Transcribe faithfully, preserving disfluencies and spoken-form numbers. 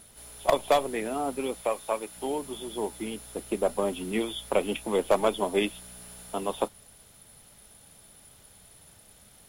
Salve, salve, Leandro, salve, salve todos os ouvintes aqui da Band News, para a gente conversar mais uma vez na nossa